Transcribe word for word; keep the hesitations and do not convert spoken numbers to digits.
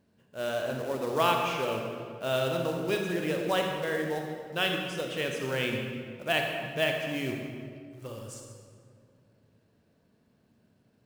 uh, and or the rock show, uh, then the winds are going to get light and variable, ninety percent chance of rain. Back, back to you, Buzz.